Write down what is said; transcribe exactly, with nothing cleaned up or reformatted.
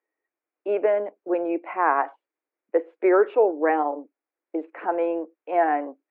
even when you pass, the spiritual realm is coming in